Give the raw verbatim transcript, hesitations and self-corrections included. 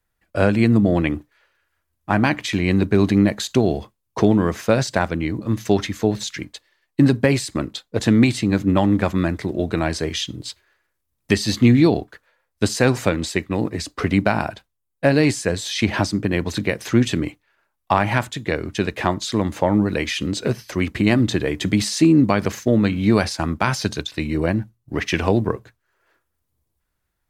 Early in the morning. I'm actually in the building next door, corner of First Avenue and forty-fourth Street, in the basement at a meeting of non-governmental organizations. This is New York. The cell phone signal is pretty bad. L A says she hasn't been able to get through to me. I have to go to the Council on Foreign Relations at three p.m. today to be seen by the former U S ambassador to the U N, Richard Holbrooke.